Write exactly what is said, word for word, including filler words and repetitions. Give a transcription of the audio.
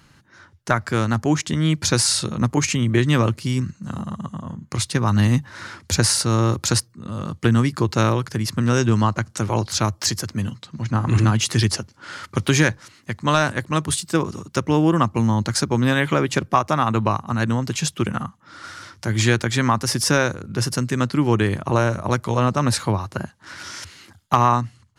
tak napouštění přes napouštění běžně velký prostě vany přes, přes plynový kotel, který jsme měli doma, tak trvalo třeba třicet minut, možná, mm. možná i čtyřicet. Protože jakmile, jakmile pustíte teplou vodu naplno, tak se poměrně rychle vyčerpá ta nádoba a najednou vám teče studena. Takže, takže máte sice deset centimetrů vody, ale, ale kolena tam neschováte. A